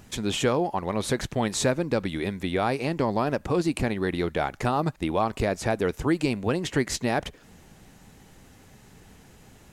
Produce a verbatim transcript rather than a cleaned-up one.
To the show on one oh six point seven W M V I and online at posey county radio dot com. The Wildcats had their three-game winning streak snapped